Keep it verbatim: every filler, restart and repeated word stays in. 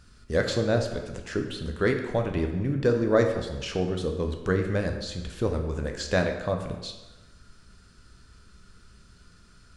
The excellent aspect of the troops and the great quantity of new deadly rifles on the shoulders of those brave men seemed to fill him with an ecstatic confidence.